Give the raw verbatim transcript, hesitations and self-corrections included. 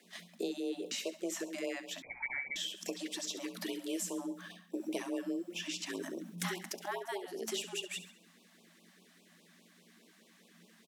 i świetnie sobie w takich przestrzeniach, które nie są białym sześcianem. Tak, to prawda. Też może przy...